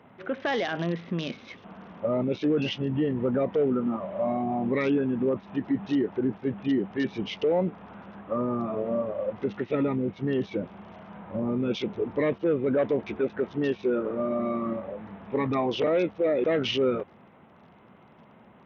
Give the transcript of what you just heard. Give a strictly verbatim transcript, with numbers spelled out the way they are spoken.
соляную смесь. На сегодняшний день заготовлено в районе двадцати пяти — тридцати тысяч тонн пескосоляной смеси. Значит, процесс заготовки пескосмеси продолжается. Также